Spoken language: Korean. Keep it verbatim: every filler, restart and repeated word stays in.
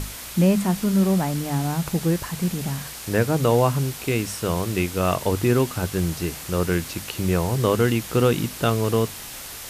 내 자손으로 말미암아 복을 받으리라. 내가 너와 함께 있어 네가 어디로 가든지 너를 지키며 너를 이끌어 이 땅으로